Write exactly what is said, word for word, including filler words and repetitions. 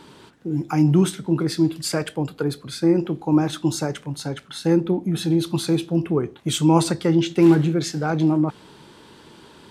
A indústria com crescimento de sete vírgula três por cento, o comércio com sete vírgula sete por cento e o serviço com seis vírgula oito por cento. Isso mostra que a gente tem uma diversidade na